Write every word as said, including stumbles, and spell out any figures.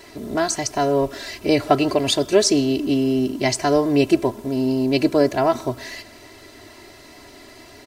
Más ha estado eh, Joaquín con nosotros y, y, y ha estado mi equipo, mi, mi equipo de trabajo.